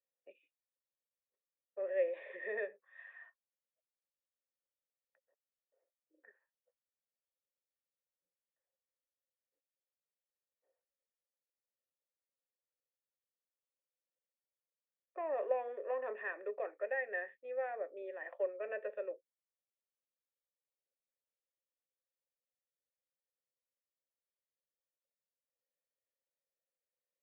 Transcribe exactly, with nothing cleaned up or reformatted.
โอเค ก็ลอง ลองถาม ๆ ดูก่อนก็ได้นะ นี่ว่าแบบมีหลายคนก็น่าจะสนุก